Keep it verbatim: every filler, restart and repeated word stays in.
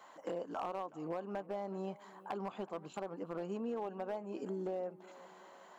الأراضي والمباني المحيطة بالحرم الإبراهيمي والمباني